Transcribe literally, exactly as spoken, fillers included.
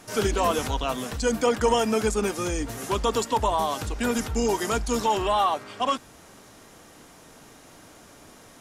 l'Italia, fratello. Gente al comando che se ne frega. Guardate sto pazzo, pieno di buchi, mezzo crollato.